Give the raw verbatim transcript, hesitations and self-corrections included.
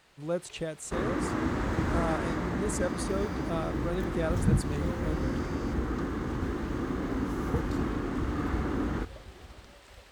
Let's Chat Sales. Uh, and in this episode, uh, Brendan McAdams, that's me. And